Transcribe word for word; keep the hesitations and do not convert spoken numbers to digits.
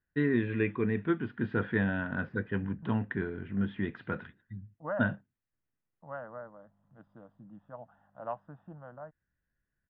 Et je les connais peu parce que ça fait un, un sacré bout de temps que je me suis expatrié. Ouais, Hein. ouais, ouais, ouais. Mais c'est assez différent. Alors ce film-là,